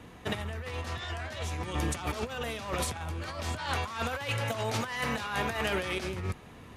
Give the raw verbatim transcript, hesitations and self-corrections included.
She wouldn't have a willy or a Sam. I'm a eighth old man, I'm Henry.